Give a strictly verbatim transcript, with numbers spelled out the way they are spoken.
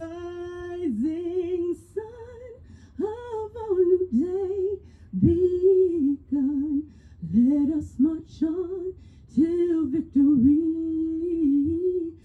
Rising sun of our new day begun. Let us march on till victory.